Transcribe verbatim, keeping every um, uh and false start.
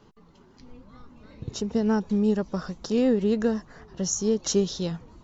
чемпионат мира по хоккею рига россия чехия